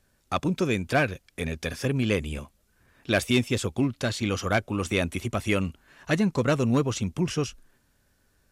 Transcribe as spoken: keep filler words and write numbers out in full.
A punto de entrar en el tercer milenio, las ciencias ocultas y los oráculos de anticipación hayan cobrado nuevos impulsos,